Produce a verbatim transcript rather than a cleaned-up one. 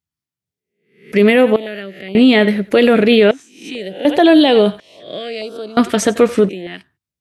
Primero por la Araucanía, después los ríos y después hasta los lagos. Hoy ahí podríamos pasar por Frutillar.